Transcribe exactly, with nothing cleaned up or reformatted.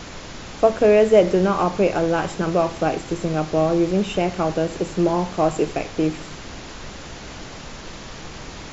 For carriers that do not operate a large number of flights to Singapore, using share counters is more cost effective.